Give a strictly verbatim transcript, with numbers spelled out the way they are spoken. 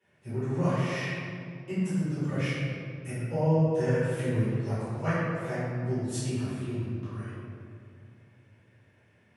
They would rush into the depression in all their fury like white-fanged bulls in a human prey.